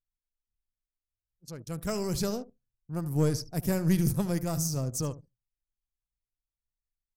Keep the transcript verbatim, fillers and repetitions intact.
Sorry, Giancarlo Rochella. Remember, boys, I can't read without my glasses on, so